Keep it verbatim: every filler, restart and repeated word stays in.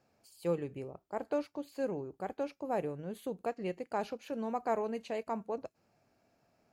Все любила. Картошку сырую, картошку вареную, суп, котлеты, кашу, пшено, макароны, чай, компот.